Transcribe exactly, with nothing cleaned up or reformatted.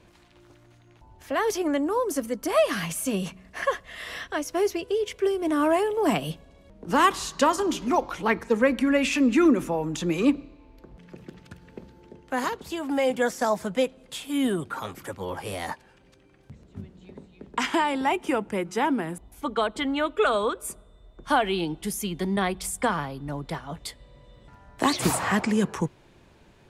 Flouting the norms of the day, I see. I suppose we each bloom in our own way. That doesn't look like the regulation uniform to me. Perhaps you've made yourself a bit too comfortable here. I like your pajamas. Forgotten your clothes? Hurrying to see the night sky, no doubt. That is hardly appropriate.